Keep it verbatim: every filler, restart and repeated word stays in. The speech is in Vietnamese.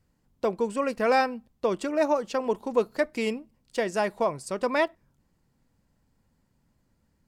Tổng cục Du lịch Thái Lan tổ chức lễ hội trong một khu vực khép kín, trải dài khoảng sáu trăm mét.